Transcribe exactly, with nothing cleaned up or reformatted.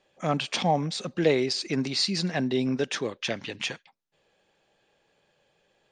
earned Toms a place in the season ending the Tour Championship.